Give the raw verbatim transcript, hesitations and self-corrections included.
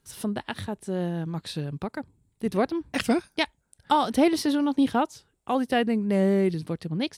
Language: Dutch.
Vandaag gaat uh, Max hem uh, pakken. Dit wordt hem. Echt waar? Ja. Al het hele seizoen nog niet gehad. Al die tijd denk ik, nee, dit wordt helemaal niks.